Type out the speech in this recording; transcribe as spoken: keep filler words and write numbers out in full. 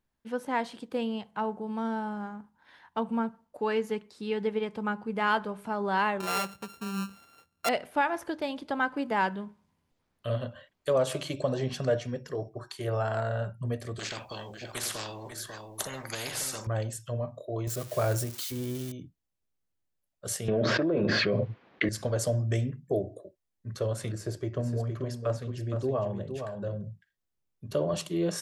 Você acha que tem alguma alguma coisa que eu deveria tomar cuidado ao falar lá, tipo assim, é, formas que eu tenho que tomar cuidado? Aham. Eu acho que quando a gente andar de metrô, porque lá no metrô do Japão o pessoal conversa, mas é uma coisa quase que, assim, um silêncio. Eles conversam bem pouco. Então, assim, eles respeitam muito o espaço individual, né, de cada um. Então, acho que